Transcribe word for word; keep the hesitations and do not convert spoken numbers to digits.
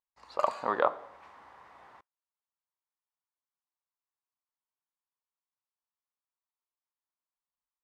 So here we go.